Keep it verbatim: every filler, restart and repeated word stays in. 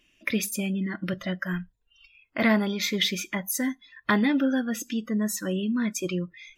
крестьянина-батрака. Рано лишившись отца, она была воспитана своей матерью,